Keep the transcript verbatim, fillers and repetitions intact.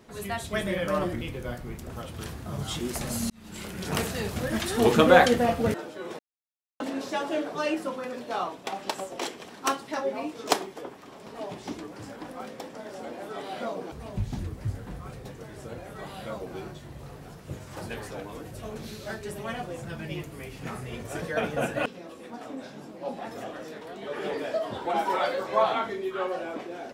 Was that wait, wait, wait, wait, we need to evacuate the press brief. Oh, Jesus. We'll come back. Shelter in place, or where do we go? Up to Pebble Beach? Pebble Beach. Or does the White House have any information on the security incident? How can you know about that?